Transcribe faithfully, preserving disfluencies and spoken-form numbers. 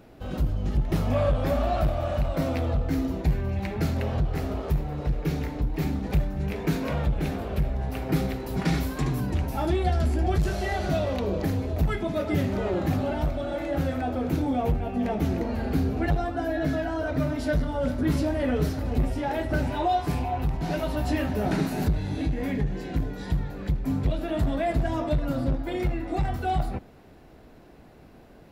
Había hace mucho tiempo, muy poco tiempo, por la vida de una tortuga o una pirámide. Una banda del otro lado de la cordillera llamada Los Prisioneros decía: esta es la voz de los ochenta. Increíble. Voz de los noventa, voz de los dos mil, ¿cuántos?